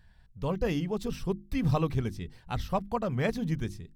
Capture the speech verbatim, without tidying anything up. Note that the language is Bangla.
দলটা এই বছর সত্যিই ভালো খেলেছে আর সবকটা ম্যাচও জিতেছে।